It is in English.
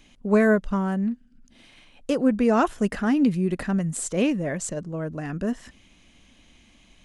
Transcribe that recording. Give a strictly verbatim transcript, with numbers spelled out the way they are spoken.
Whereupon, "It would be awfully kind of you to come and stay there," said Lord Lambeth.